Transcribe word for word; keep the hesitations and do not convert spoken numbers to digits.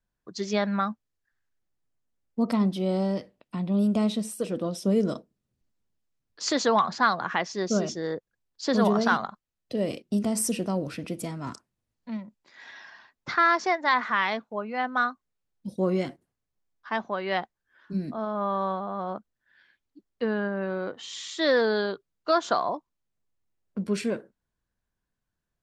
之间吗？我感觉反正应该是四十多岁了。四十往上了还是四对，十？四十我觉得应往上了。对，应该四十到五十之间吧。嗯，他现在还活跃吗？活跃。还活跃。嗯，呃呃，是歌手。不是。